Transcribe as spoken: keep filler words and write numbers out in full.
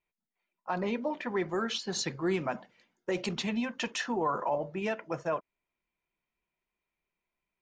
Unable to reverse this agreement, they continued to tour, albeit without